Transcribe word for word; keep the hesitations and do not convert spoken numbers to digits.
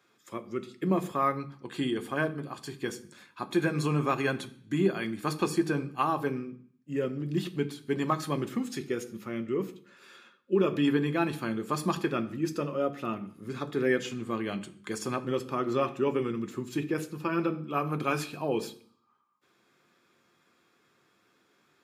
würde ich immer fragen, okay, ihr feiert mit achtzig Gästen. Habt ihr denn so eine Variante B eigentlich? Was passiert denn A, wenn ihr nicht mit, wenn ihr maximal mit fünfzig Gästen feiern dürft? Oder B, wenn ihr gar nicht feiern dürft? Was macht ihr dann? Wie ist dann euer Plan? Habt ihr da jetzt schon eine Variante? Gestern hat mir das Paar gesagt, ja, wenn wir nur mit fünfzig Gästen feiern, dann laden wir dreißig aus.